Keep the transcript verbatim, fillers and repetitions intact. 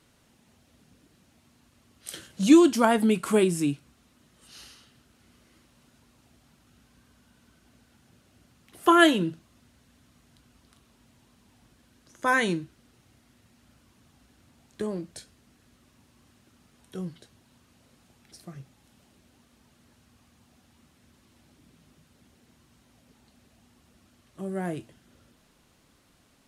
You drive me crazy. Fine. Fine. Don't. Don't. It's fine. All right.